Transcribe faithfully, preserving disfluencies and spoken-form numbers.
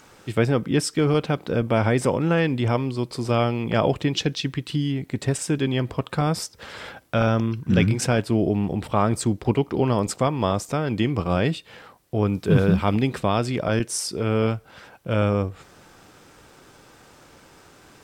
Ich weiß nicht, ob ihr es gehört habt, äh, bei Heise Online, die haben sozusagen ja auch den ChatGPT getestet in ihrem Podcast. Ähm, mhm. Da ging es halt so um, um Fragen zu Product-Owner und Scrum Master in dem Bereich und äh, mhm. haben den quasi als äh, äh,